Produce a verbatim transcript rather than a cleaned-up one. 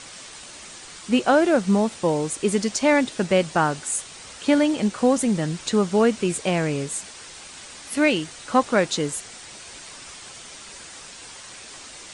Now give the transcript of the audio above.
The odor of mothballs is a deterrent for bed bugs, killing and causing them to avoid these areas. three. Cockroaches.